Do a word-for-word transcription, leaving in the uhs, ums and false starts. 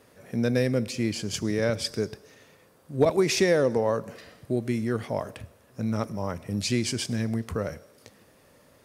In the name of Jesus, we ask that what we share, Lord, will be your heart and not mine. In Jesus' name we pray.